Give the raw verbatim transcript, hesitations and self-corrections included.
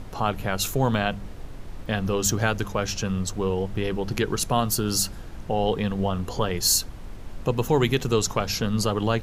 podcast format, and those who had the questions will be able to get responses all in one place. But before we get to those questions, I would like